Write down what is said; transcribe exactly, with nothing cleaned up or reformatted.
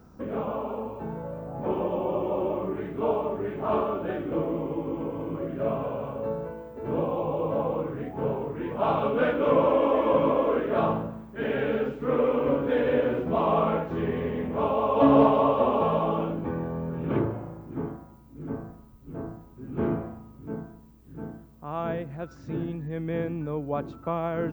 Glory, glory, hallelujah. Glory, glory, hallelujah. His truth is marching on. I have seen him in the watchfires